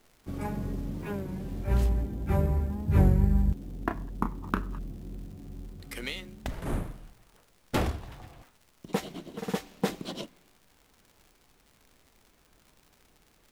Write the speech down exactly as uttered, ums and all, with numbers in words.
Come in.